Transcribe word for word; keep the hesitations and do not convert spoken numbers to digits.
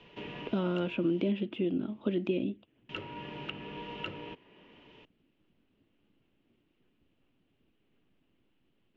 呃什么电视剧呢，或者电影？